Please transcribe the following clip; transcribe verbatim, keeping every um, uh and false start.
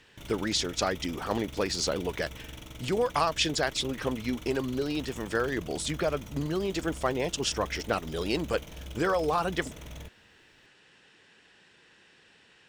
the research I do, how many places I look at, your options actually come to you in a million different variables. You've got a million different financial structures, not a million, but there are a lot of different